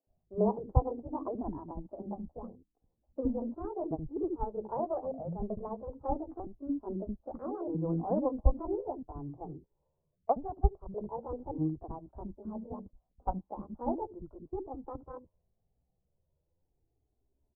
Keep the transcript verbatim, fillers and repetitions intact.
mehr in präventive Elternarbeit zu investieren. Studien zeigen, dass siebentausend Euro in Elternbegleitung Folgekosten von bis zu einer Million Euro pro Familie sparen können. Osnabrück hat mit Eltern Verdienstbereichskosten halbiert. Trotz der Erfolge diskutiert der Stadtrat